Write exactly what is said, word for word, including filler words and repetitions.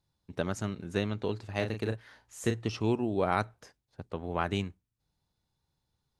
انت مثلا زي ما انت قلت في حياتك كده ست شهور وقعدت. طب وبعدين؟